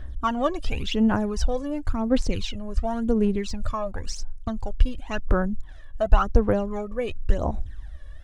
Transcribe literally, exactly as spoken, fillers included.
On one occasion, I was holding a conversation with one of the leaders in Congress, Uncle Pete Hepburn, about the railroad rate bill.